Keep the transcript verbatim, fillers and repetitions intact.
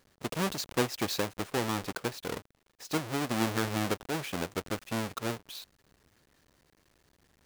The Countess placed herself before Monte Cristo, still holding in her hand a portion of the perfumed grapes.